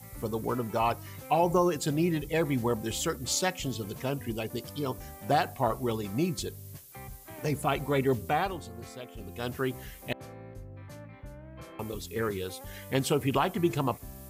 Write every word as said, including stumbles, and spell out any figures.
for the Word of God, although it's needed everywhere. But there's certain sections of the country that I think, you know, that part really needs it. They fight greater battles in this section of the country and on those areas. And so if you'd like to become a